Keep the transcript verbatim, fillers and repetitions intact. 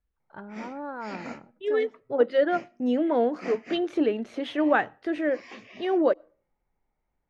啊，因为就我觉得柠檬和冰淇淋其实晚就是因为我